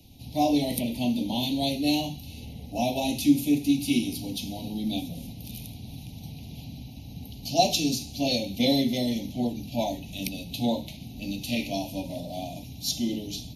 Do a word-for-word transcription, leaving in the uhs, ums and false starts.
probably aren't going to come to mind right now. Y Y two fifty T is what you want to remember. Clutches play a very, very important part in the torque and the takeoff of our uh, scooters.